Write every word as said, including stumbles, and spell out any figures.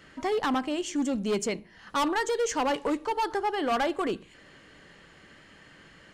তাই আমাকে এই সুযোগ দিয়েছেন। আমরা যদি সবাই ঐক্যবদ্ধভাবে লড়াই করি